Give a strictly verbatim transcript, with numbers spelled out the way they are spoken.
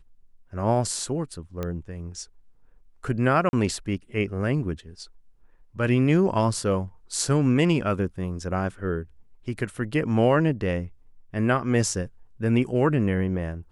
and all sorts of learned things, could not only speak eight languages, but he knew also so many other things that I've heard he could forget more in a day and not miss it than the ordinary man